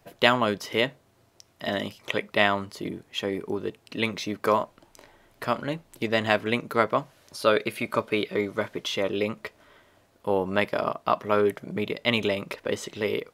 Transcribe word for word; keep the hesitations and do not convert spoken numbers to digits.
downloads here, and then you can click down to show you all the links you've got currently. You then have link grabber, so if you copy a rapid share link or mega upload media, any link, basically